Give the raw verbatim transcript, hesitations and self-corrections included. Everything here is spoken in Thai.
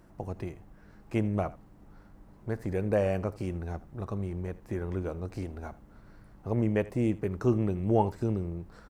ปกติกินแบบเม็ดสีแดงๆก็กินครับแล้วก็มีเม็ดสีเหลืองๆก็กินครับแล้วก็มีเม็ดที่เป็นครึ่งหนึ่งม่วงครึ่งหนึ่ง